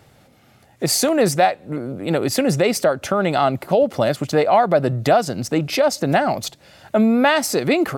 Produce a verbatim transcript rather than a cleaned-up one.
As soon as that, you know, as soon as they start turning on coal plants, which they are by the dozens, they just announced a massive increase